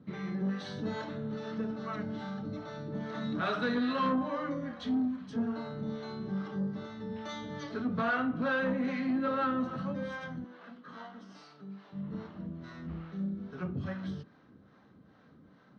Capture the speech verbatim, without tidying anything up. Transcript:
that march as they lower to town. To the band play the last host and chorus, to the pipes